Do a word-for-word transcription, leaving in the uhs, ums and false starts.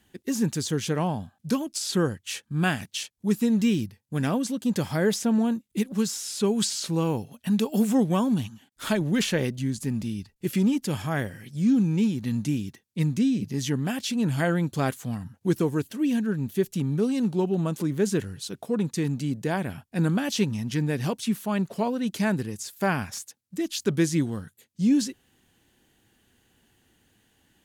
It isn't a search at all. Don't search, match with Indeed. When I was looking to hire someone, it was so slow and overwhelming. I wish I had used Indeed. If you need to hire, you need Indeed. Indeed is your matching and hiring platform with over three hundred fifty million global monthly visitors, according to Indeed data, and a matching engine that helps you find quality candidates fast. Ditch the busy work. Use